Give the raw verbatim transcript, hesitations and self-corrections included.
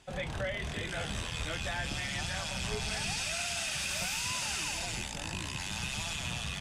Nothing crazy, no, no Tasmanian devil movement.